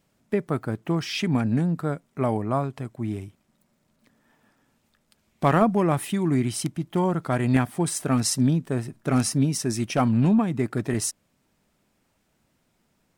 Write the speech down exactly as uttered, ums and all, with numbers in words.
pe păcătoși și mănâncă la oaltă cu ei. Parabola fiului risipitor, care ne-a fost transmită, transmisă, ziceam, numai de către